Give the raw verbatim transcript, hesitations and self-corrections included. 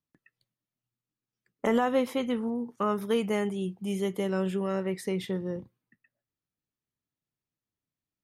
Elle avait fait de vous un vrai dandy, disait-elle en jouant avec ses cheveux.